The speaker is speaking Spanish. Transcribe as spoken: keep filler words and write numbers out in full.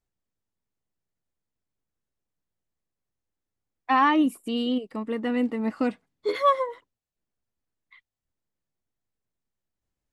Ay, sí, completamente mejor.